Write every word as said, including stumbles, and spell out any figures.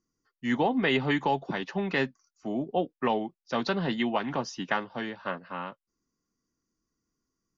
如果未去過葵涌嘅虎屋路就真係要搵個時間去行下